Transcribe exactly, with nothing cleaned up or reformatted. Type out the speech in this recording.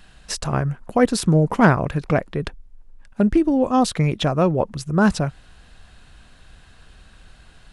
This time quite a small crowd had collected, and people were asking each other what was the matter.